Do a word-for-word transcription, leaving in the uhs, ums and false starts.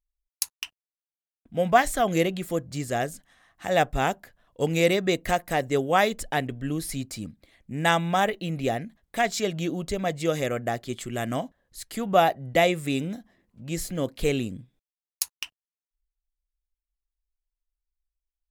Mombasa ong'ere gi Fort Jesus, Hala Park ong'ere be kaka The White and Blue City, nam mar Indian kaachiel gi ute ma ji ohero dakie chulano, scuba diving gi snorkeling.